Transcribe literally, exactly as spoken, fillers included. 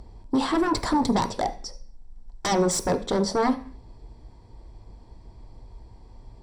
We haven't come to that yet. Alice spoke gently.